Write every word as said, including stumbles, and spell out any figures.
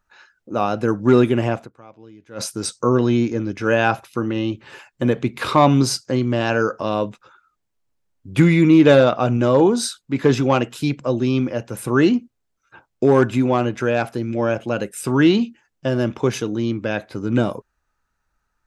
Uh, they're really going to have to probably address this early in the draft for me. And it becomes a matter of, do you need a, a nose because you want to keep Alim at the three? Or do you want to draft a more athletic three and then push Alim back to the nose?